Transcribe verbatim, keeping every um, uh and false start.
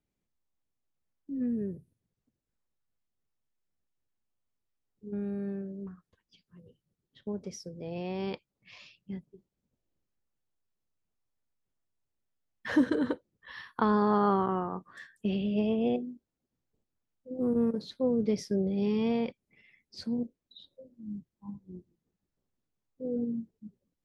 うん。うーん、まあ、確かに。そうですね。いや、ああ、ええ、うん、そうですね。そう、そうなんだ。うん、